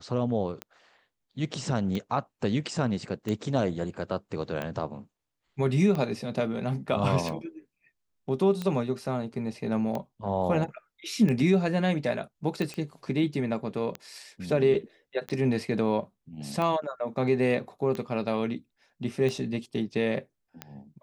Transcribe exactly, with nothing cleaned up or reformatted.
それはもう、ユキさんに合ったユキさんにしかできないやり方ってことだよね、多分。もう流派ですよ、多分。なんか、ああ、弟ともよくサウナ行くんですけども、これなんああ、か一種の流派じゃないみたいな、僕たち結構クリエイティブなことをうん、二人やってるんですけど、うん、サウナのおかげで心と体をリ、リフレッシュできていて、うん。